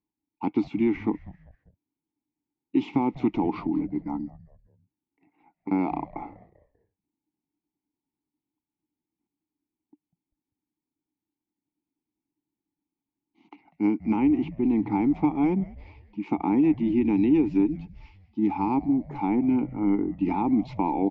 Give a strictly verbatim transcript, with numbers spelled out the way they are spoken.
Hattest du dir schon... Ich war zur Tauchschule gegangen. Äh, äh, nein, ich bin in keinem Verein. Die Vereine, die hier in der Nähe sind, die haben keine, äh, die haben zwar auch